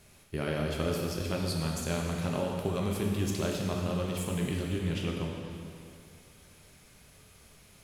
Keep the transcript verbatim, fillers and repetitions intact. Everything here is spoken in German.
Ja, ja, ich weiß, was, ich weiß, was du meinst. Ja, man kann auch Programme finden, die das Gleiche machen, aber nicht von dem etablierten Hersteller kommen.